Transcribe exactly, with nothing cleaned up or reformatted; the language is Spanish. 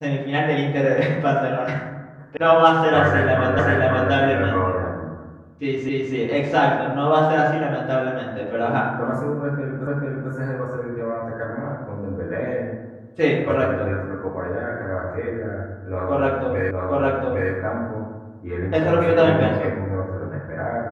Semifinal del Inter de Barcelona. No va a ser así, lamentablemente. Sí, sí, sí, exacto. No va a ser así, lamentablemente, pero ajá. Lo más seguro es que el P S G va a ser el que va a atacar más con Dembélé. Sí, correcto. El otro por allá, Carvajal, correcto, correcto. Medio campo. Y el eso es lo que yo también pienso.